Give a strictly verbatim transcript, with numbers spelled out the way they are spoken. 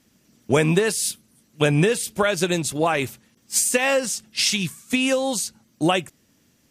When this when this president's wife says she feels like